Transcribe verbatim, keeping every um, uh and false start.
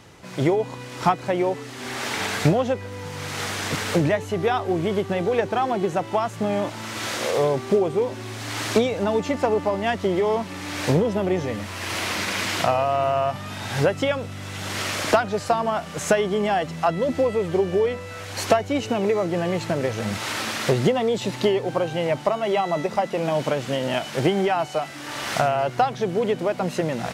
йог, хатха-йог, может для себя увидеть наиболее травмобезопасную э, позу и научиться выполнять ее в нужном режиме. А, затем так же само соединять одну позу с другой в статичном либо в динамичном режиме. То есть динамические упражнения, пранаяма, дыхательное упражнение, виньяса э, также будет в этом семинаре.